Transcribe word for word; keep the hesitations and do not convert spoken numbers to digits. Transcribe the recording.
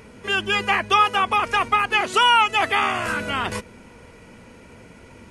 Medida toda, bota pra descer, negada!